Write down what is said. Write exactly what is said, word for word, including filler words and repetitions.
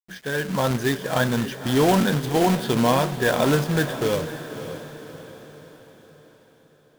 stellt man sich einen Spion ins Wohnzimmer, der alles mithört.